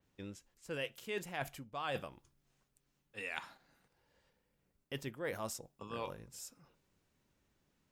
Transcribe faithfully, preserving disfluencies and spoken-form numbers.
so that kids have to buy them. Yeah. It's a great hustle. Although, really. It's...